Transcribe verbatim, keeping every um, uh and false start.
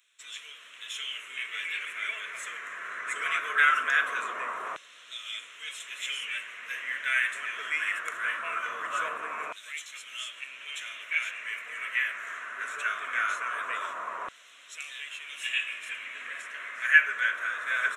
showing who you identify with. So, so when you go down to baptism, uh, it's showing that, that you're dying to the old man, right? That's coming up, and a child of God, and being born again as a child of God. Salvation is heaven. I have been baptized, yeah.